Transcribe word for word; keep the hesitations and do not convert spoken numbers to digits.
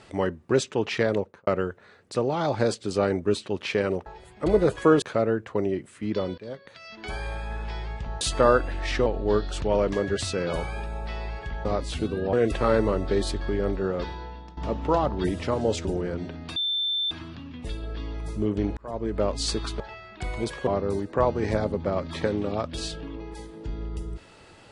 my Bristol channel cutter. Delisle has designed Bristol channel. I'm going to first cutter twenty-eight feet on deck. Start, show it works while I'm under sail. Knots through the water. In time I'm basically under a, a broad reach, almost wind. Moving probably about six knots. This water we probably have about ten knots.